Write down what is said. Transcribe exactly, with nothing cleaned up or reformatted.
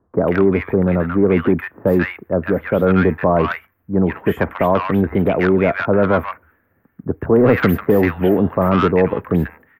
get away with playing on a really good side if you're surrounded by, you know, superstars, and you can get away with it. However, the players themselves voting for Andy Robertson